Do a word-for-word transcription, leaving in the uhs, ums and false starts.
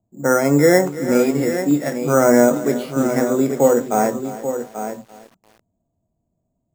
Berengar made his seat at Verona, which he heavily fortified.